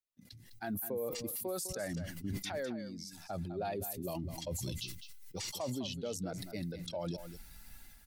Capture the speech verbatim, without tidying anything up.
And for the first time, retirees have lifelong coverage. Your coverage does not end at all.